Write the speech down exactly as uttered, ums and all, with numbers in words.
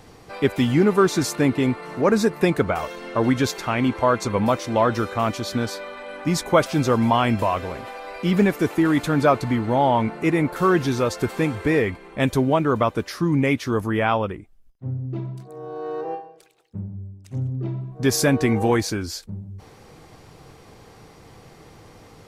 If the universe is thinking, what does it think about? Are we just tiny parts of a much larger consciousness? These questions are mind-boggling. Even if the theory turns out to be wrong, it encourages us to think big and to wonder about the true nature of reality. Dissenting voices.